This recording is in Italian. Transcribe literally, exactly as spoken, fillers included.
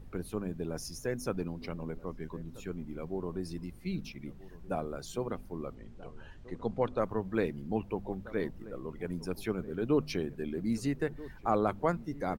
Persone dell'assistenza denunciano le proprie condizioni di lavoro rese difficili dal sovraffollamento, che comporta problemi molto concreti, dall'organizzazione delle docce e delle visite alla quantità